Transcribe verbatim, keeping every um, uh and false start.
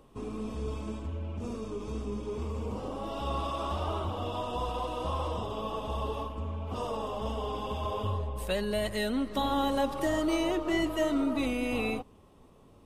فلئن طالبتني بذنبي